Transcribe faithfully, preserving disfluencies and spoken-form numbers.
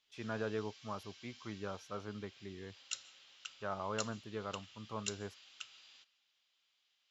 China ya llegó como a su pico y ya estás en declive. Ya obviamente llegará a un punto donde se